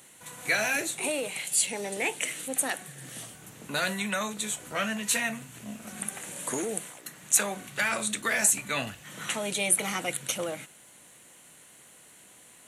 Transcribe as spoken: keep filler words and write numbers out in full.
Guys? Hey, Chairman Nick. What's up? None, you know, just running the channel. Cool. So, how's Degrassi going? Holly J's gonna have a killer.